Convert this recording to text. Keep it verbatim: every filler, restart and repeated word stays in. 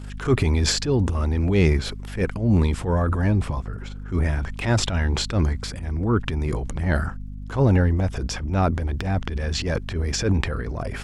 cooking is still done in ways fit only for our grandfathers, who had cast-iron stomachs and worked in the open air. Culinary methods have not been adapted as yet to a sedentary life.